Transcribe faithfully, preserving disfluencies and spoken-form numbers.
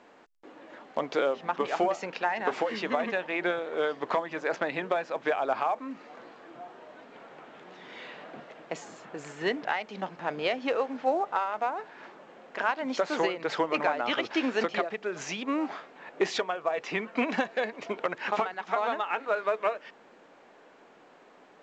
Und äh, ich mache mich auch ein bisschen kleiner. Bevor ich hier weiterrede, äh, bekomme ich jetzt erstmal einen Hinweis, ob wir alle haben. Es sind eigentlich noch ein paar mehr hier irgendwo, aber gerade nicht das zu sehen. Das holen wir Egal, noch mal nach. Die richtigen sind so, hier. Kapitel sieben ist schon mal weit hinten. Und fangen wir nach vorne. Fangen wir mal an, weil, weil, weil